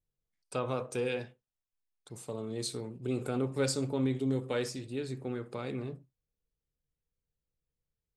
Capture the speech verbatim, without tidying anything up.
Tava até, tô falando isso, brincando, conversando com um amigo do meu pai esses dias e com meu pai, né?